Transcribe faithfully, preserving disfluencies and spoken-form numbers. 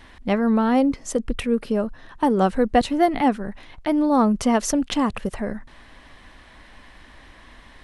"Never mind," said Petruchio. "I love her better than ever, and long to have some chat with her."